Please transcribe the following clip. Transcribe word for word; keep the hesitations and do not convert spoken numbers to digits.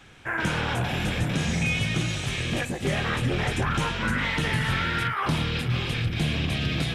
It's again, I couldn't talk of mine now.